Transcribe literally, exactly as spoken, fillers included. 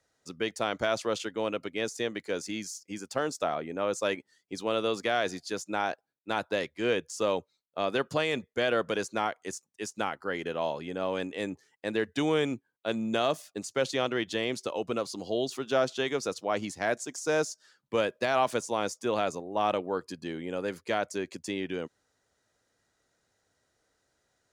a big time pass rusher going up against him because he's he's a turnstile. You know, it's like he's one of those guys. He's just not not that good. So uh, they're playing better, but it's not it's it's not great at all. You know, and and and they're doing enough, especially Andre James, to open up some holes for Josh Jacobs. That's why he's had success. But that offensive line still has a lot of work to do. You know, they've got to continue to improve.